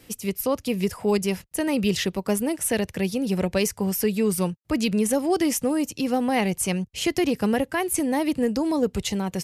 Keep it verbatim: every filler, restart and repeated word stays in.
шість відсотків відходів. Це найбільший показник серед країн Європейського Союзу. Подібні заводи існують і в Америці. Ще торік американці навіть не думали починати